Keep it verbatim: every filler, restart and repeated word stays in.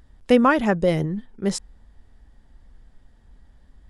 They might have been, Miss